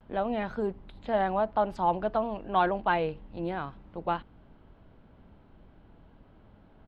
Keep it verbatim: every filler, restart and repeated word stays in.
แล้วไงคือแสดงว่าตอนซ้อมก็ต้องน้อยลงไปอย่างเงี้ยเหรอถูกปะ